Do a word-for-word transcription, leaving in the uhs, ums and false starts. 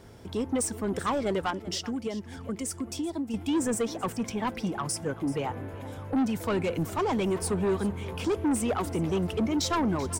Ergebnisse von drei relevanten Studien und diskutieren, wie diese sich auf die Therapie auswirken werden. Um die Folge in voller Länge zu hören, klicken Sie auf den Link in den Shownotes.